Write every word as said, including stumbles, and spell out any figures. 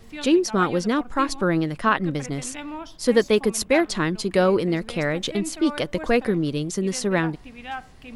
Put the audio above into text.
James Mott was now prospering in the cotton business, so that they could spare time to go in their carriage and speak at the Quaker meetings in the surrounding